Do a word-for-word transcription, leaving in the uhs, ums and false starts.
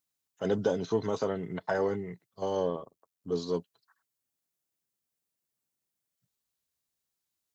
فنبدأ نشوف مثلًا إن حيوان آه، بالضبط.